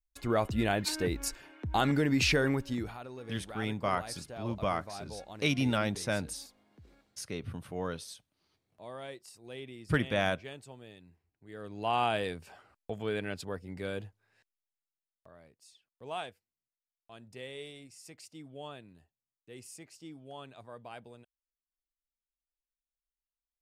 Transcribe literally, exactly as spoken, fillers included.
throughout the United States. I'm going to be sharing with you how to live There's a green boxes, blue boxes, eighty-nine cents. Escape from Forest. All right, ladies Pretty and bad. gentlemen, we are live. Hopefully the internet's working good. All right, we're live on day sixty-one. Day sixty-one of our Bible